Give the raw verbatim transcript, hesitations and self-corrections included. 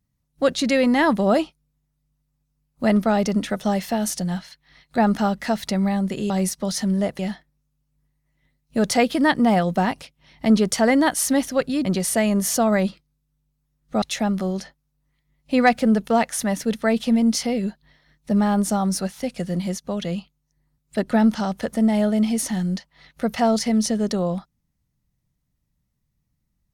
"What you doing now, boy?" When Bry didn't reply fast enough, Grandpa cuffed him round the eye's bottom lip. "Yeah. You're taking that nail back, and you're telling that Smith what you and you're saying sorry." Bry trembled. He reckoned the blacksmith would break him in two. The man's arms were thicker than his body. But Grandpa put the nail in his hand, propelled him to the door,